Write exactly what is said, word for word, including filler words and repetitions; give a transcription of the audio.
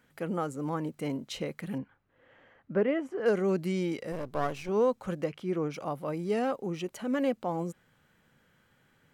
کرنا زمانی تین چه کرن. بریز رودی باجو کردکی روژ آواییه و جه تمن پانز